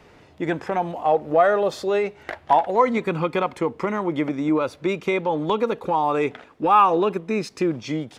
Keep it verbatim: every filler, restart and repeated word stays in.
You can print them out wirelessly, uh, or you can hook it up to a printer. We give you the U S B cable, and look at the quality. Wow, look at these two G